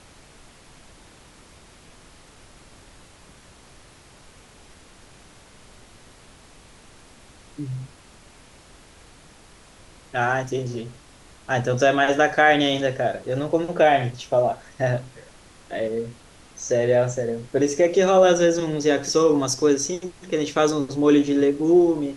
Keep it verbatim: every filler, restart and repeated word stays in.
Uhum. Ah, entendi. Ah, então tu é mais da carne ainda, cara. Eu não como carne, te falar. É, sério, sério. Por isso que aqui rola às vezes uns yakisoba, umas coisas assim, que a gente faz uns molhos de legume,